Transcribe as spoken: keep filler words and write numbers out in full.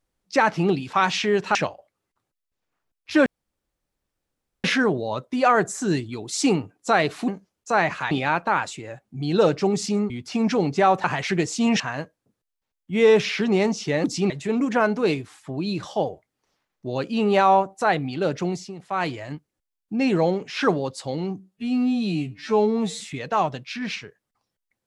家庭理发师他手。这是我第二次有幸在夫在海尼亚大学弥勒中心与听众交谈，还是个新蝉。约十年前，及海军陆战队服役后，我应邀在弥勒中心发言，内容是我从兵役中学到的知识。